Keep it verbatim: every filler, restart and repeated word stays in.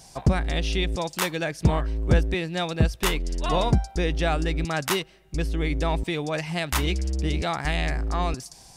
I plant and shit for flicker like smart. Whereas bitch never that speak. Whoa, bitch, y'all licking my dick. Mystery don't feel what I have dick. Big on hand on this.